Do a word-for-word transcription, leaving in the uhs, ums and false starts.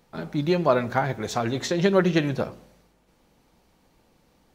PDM वारनि खां हिकिड़े साल जी एक्सटेंशन वठी छॾियूं था।